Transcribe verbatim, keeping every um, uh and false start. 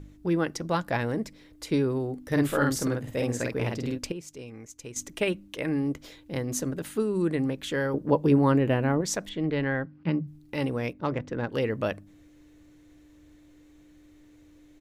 We went to Block Island to confirm, confirm some of the things, like we had to do tastings, taste the cake and and some of the food and make sure what we wanted at our reception dinner. And anyway, I'll get to that later, but